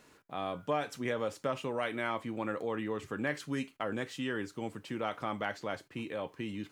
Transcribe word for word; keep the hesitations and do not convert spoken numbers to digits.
Uh, but we have a special right now. If you wanted to order yours for next week or next year, it's going for two dot com backslash P L P. Use